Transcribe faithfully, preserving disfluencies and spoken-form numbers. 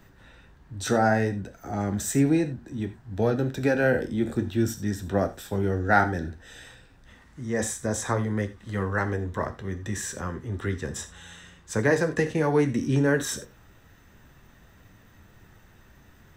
dried um, seaweed. You boil them together. You could use this broth for your ramen. Yes, that's how you make your ramen broth, with these um, ingredients. So guys, I'm taking away the innards.